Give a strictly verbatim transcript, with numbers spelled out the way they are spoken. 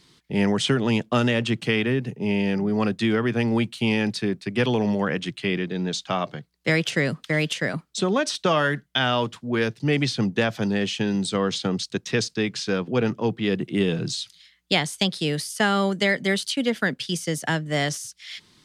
And we're certainly uneducated, and we want to do everything we can to, to get a little more educated in this topic. Very true. Very true. So let's start out with maybe some definitions or some statistics of what an opioid is. Yes, thank you. So there, there's two different pieces of this.